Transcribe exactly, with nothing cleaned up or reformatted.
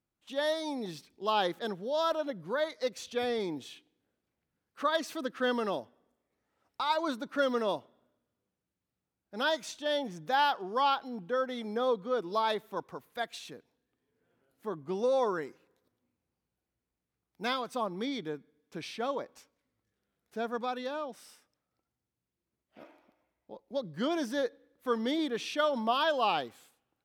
Changed life. And what a great exchange. Christ for the criminal. I was the criminal. And I exchanged that rotten, dirty, no good life for perfection, for glory. Now it's on me to, to show it to everybody else. What good is it for me to show my life